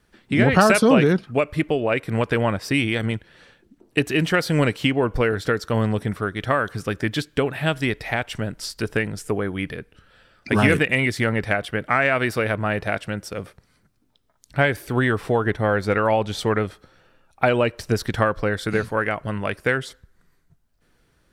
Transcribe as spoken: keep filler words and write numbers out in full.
You gotta accept like dude. what people like and what they want to see. I mean, it's interesting when a keyboard player starts going looking for a guitar because like they just don't have the attachments to things the way we did. Like right. you have the Angus Young attachment. I obviously have my attachments of. I have three or four guitars that are all just sort of. I liked this guitar player, so therefore I got one like theirs.